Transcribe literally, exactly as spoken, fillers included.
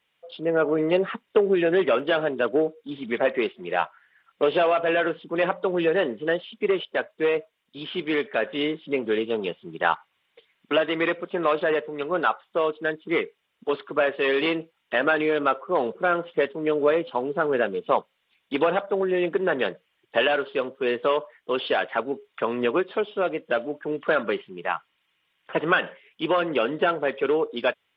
진행하고 있는 합동훈련을 연장한다고 이십 일 발표했습니다. 러시아와 벨라루스군의 합동훈련은 지난 십 일에 시작돼 이십 일까지 진행될 예정이었습니다. 블라디미르 푸틴 러시아 대통령은 앞서 지난 칠 일 모스크바에서 열린 에마뉘엘 마크롱 프랑스 대통령과의 정상회담에서 이번 합동훈련이 끝나면 벨라루스 영토에서 러시아 자국 병력을 철수하겠다고 공포한 바 있습니다. 하지만 이번 연장 발표로 이 같은